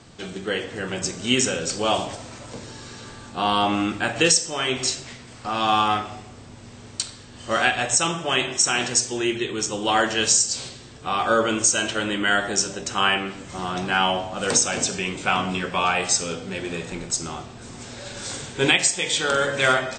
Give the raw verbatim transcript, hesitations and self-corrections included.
of the Great Pyramids at Giza as well. Um, at this point, uh, or at, at some point, scientists believed it was the largest uh, urban center in the Americas at the time. Uh, now other sites are being found nearby, so maybe they think it's not. The next picture, there are